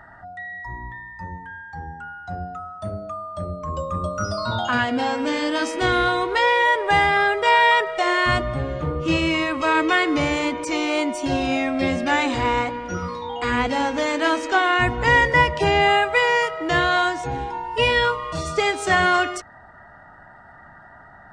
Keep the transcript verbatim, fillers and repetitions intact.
I'm a little snowman, round and fat. Here are my mittens, here is my hat. Add a little scarf and a carrot nose. You stand so